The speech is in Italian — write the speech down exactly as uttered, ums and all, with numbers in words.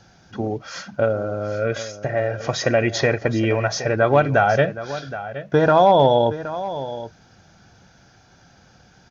tu eh, ste- fossi alla ricerca di una serie da guardare, però